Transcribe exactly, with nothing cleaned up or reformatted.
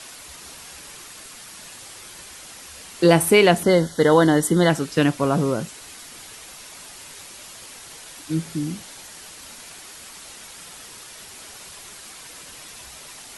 La sé, la sé, pero bueno, decime las opciones por las dudas. Ujú.